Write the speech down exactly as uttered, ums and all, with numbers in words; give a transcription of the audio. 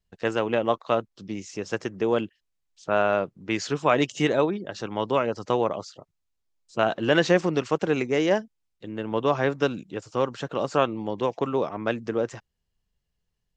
كذا وليه علاقة بسياسات الدول، فبيصرفوا عليه كتير قوي عشان الموضوع يتطور أسرع. فاللي أنا شايفه إن الفترة اللي جاية إن الموضوع هيفضل يتطور بشكل أسرع. الموضوع كله عمال دلوقتي